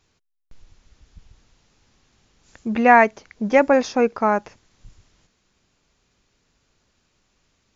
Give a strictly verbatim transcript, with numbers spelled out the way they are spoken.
блядь где большой cut